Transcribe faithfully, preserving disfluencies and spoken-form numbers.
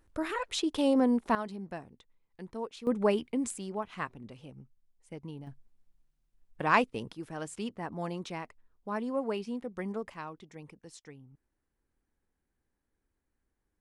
"Perhaps she came and found him burnt, and thought she would wait and see what happened to him," said Nina. "But I think you fell asleep that morning, Jack, while you were waiting for Brindle Cow to drink at the stream."